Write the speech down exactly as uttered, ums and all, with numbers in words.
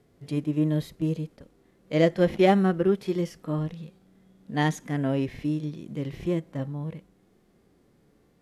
Divino Spirito, e la tua fiamma bruci le scorie, nascano i figli del fiat d'amore.